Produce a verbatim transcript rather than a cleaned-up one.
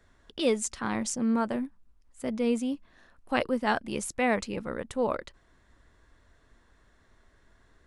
"He is tiresome, Mother," said Daisy, quite without the asperity of a retort.